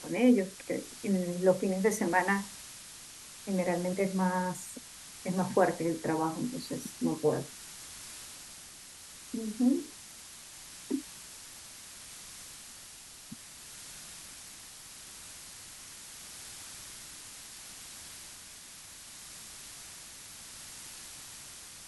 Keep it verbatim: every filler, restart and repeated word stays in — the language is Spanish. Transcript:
con ellos, porque en los fines de semana generalmente es más, es más fuerte el trabajo, entonces no puedo. Ujú.